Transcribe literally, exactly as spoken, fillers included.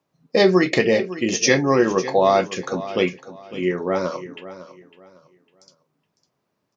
Every cadet is generally required to complete year-round.